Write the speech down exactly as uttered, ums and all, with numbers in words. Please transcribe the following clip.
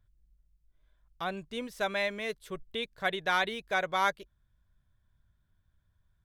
अन्तिम समयमे छुट्टीक खरीदारी करबाक इच्छा नहि होयत अछि।